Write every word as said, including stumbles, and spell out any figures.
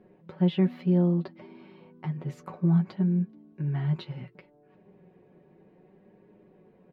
pleasure field and this quantum magic.